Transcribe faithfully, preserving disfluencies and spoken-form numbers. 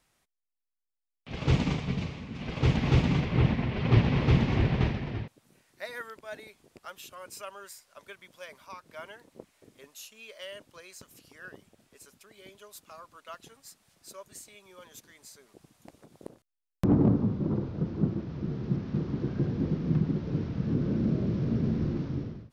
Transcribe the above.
Hey everybody, I'm Sean Summers. I'm going to be playing Hawk Gunner in Chi and Blaze of Fury. It's a Three Angels Power Productions, so I'll be seeing you on your screen soon.